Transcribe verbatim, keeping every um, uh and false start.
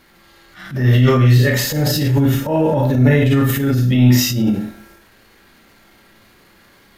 The view is extensive with all of the major fields being seen.